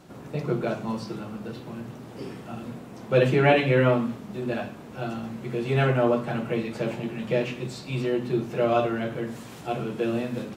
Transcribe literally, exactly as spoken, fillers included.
I think we've got most of them at this point. Um, but if you're writing your own, do that. Um, because you never know what kind of crazy exception you're going to catch. It's easier to throw out a record out of a billion than